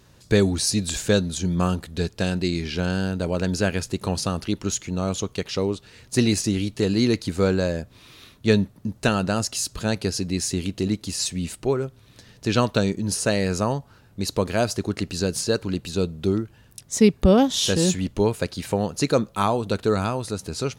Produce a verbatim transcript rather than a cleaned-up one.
paie aussi du fait du manque de temps des gens, d'avoir de la misère à rester concentré plus qu'une heure sur quelque chose. Tu sais, les séries télé là, qui veulent... Euh, il y a une, une tendance qui se prend que c'est des séries télé qui se suivent pas, là. Tu sais, genre, t'as une saison, mais c'est pas grave si t'écoutes l'épisode sept ou l'épisode deux. C'est poche. Ça se suit pas. Fait qu'ils font... Tu sais, comme House, docteur House, là, c'était ça, je